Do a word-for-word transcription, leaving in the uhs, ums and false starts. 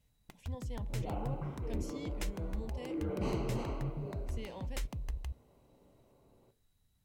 Pour financer un projet long, comme si je montais... C'est en fait...